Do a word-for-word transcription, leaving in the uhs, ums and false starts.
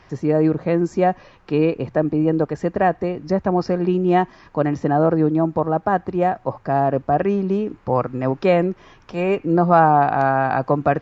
necesidad de urgencia que están pidiendo que se trate. Ya estamos en línea con el senador de Unión por la Patria, Oscar Parrilli, por Neuquén, que nos va a, a compartir